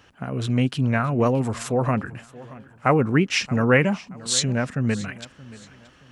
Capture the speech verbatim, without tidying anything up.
I was making now well over four hundred. I would reach Nareda soon after midnight.